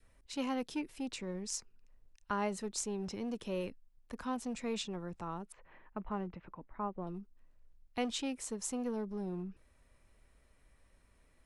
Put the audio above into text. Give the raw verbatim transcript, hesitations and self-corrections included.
She had acute features, eyes which seemed to indicate the concentration of her thoughts upon a difficult problem, and cheeks of singular bloom.